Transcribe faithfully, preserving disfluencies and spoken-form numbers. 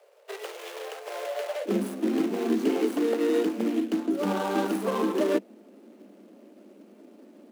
Jésus,